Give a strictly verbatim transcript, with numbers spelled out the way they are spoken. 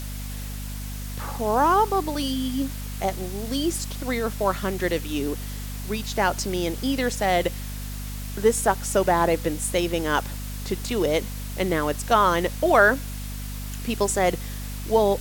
probably at least three or four hundred of you reached out to me and either said, this sucks so bad, I've been saving up to do it and now it's gone, or people said, well,